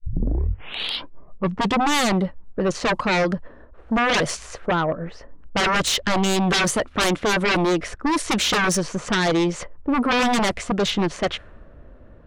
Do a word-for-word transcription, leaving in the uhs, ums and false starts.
of the demand for the so-called florists' flowers, by which I mean those that find favor in the exclusive shows of societies through growing an exhibition of such